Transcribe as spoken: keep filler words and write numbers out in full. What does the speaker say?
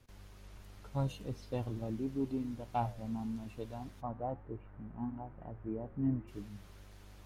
کاش استقلالی بودیم به قهرمان نشدن عادت داشتیم انقدر اذیت نمیشدیم